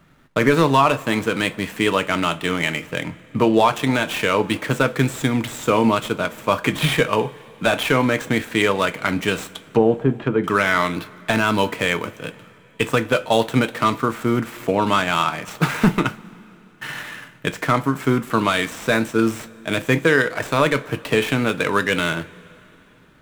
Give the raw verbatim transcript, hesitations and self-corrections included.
Like, there's a lot of things that make me feel like I'm not doing anything. But watching that show, because I've consumed so much of that fucking show, that show makes me feel like I'm just bolted to the ground, and I'm okay with it. It's like the ultimate comfort food for my eyes. It's comfort food for my senses, and I think there, I saw like a petition that they were gonna